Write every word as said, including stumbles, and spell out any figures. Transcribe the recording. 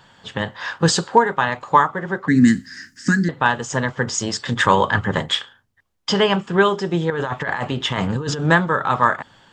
was supported by a cooperative agreement funded by the Center for Disease Control and Prevention. Today, I'm thrilled to be here with Doctor Abby Cheng, who is a member of our